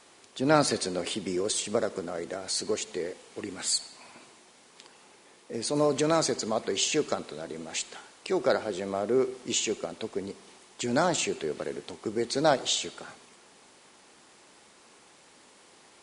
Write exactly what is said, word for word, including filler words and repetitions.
受難節の日々をしばらくの間過ごしております。その受難節もあといっしゅうかんとなりました。今日から始まるいっしゅうかん、特に受難週と呼ばれる特別ないっしゅうかん、